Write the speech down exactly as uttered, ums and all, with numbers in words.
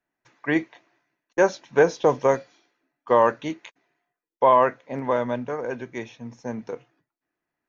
Creek, just west of the Carkeek Park Environmental Education Center.